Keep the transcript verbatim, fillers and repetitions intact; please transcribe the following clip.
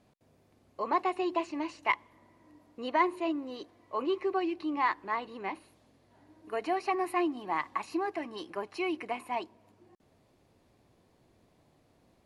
お待たせいたしました。にばん線に荻窪行きが参ります。ご乗車の際には足元にご注意ください。